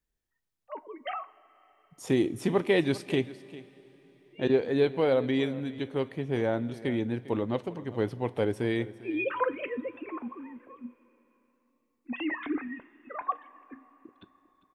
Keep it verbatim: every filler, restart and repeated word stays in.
Sí, sí, porque ellos qué, ellos, ellos podrán vivir, yo creo que serían los que viven en el Polo Norte porque pueden soportar ese,